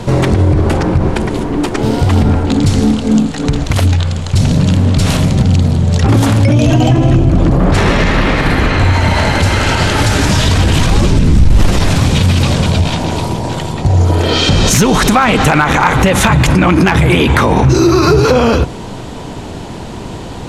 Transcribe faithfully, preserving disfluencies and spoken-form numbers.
Sucht weiter nach Artefakten und nach Eco.